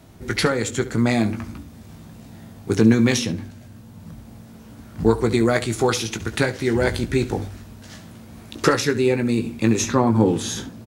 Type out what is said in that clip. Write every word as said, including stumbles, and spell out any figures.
Petraeus took command with a new mission: work with the Iraqi forces to protect the Iraqi people, pressure the enemy in his strongholds,